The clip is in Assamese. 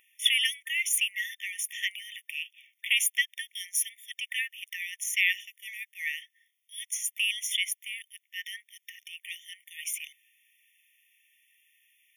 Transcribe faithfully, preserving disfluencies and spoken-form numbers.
শ্ৰীলংকাৰ চীনা আৰু স্থানীয় লোকে খ্ৰীষ্টাব্দ পঞ্চম শতিকাৰ ভিতৰত চেৰাসকলৰ পৰা উড ষ্টীল সৃষ্টিৰ উৎপাদন পদ্ধতি গ্ৰহণ কৰিছিল।